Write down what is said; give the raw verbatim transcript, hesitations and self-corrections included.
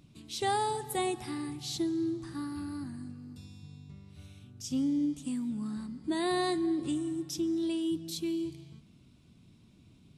守在他身旁。今天我们已经离去